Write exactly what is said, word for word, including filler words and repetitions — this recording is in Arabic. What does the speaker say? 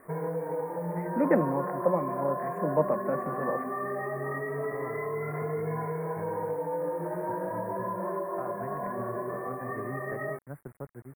لوجان هو كان طبعا هو تحسه البطل بتاع السلسلة أصلا. اه ماشي، احنا قلنا جديد تقريبا في نفس الفترة دي